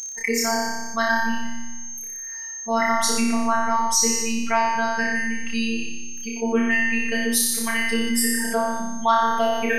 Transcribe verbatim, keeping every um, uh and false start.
के साथ मनानी है। और हम सभी भगवान राम से भी प्रार्थना कर रहे हैं कि कि कोविड नाइन्टीन का जो संक्रमण है जल्दी से खत्म, मानवता की